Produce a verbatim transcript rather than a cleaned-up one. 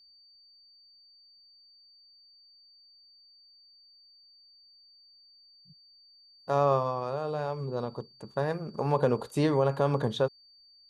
اه لا لا يا عم، ده انا كنت فاهم، هما كانوا كتير وانا كمان ما كانش